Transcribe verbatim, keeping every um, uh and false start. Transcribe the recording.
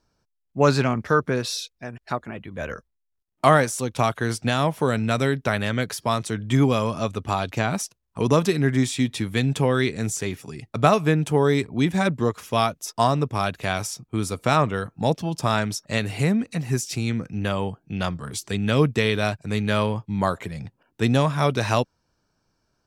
Was it on purpose? And how can I do better? All right, Slick Talkers, now for another dynamic sponsored duo of the podcast. I would love to introduce you to Vintory and Safely. About Vintory, we've had Brooke Flotz on the podcast, who is a founder, multiple times, and him and his team know numbers. They know data and they know marketing. They know how to help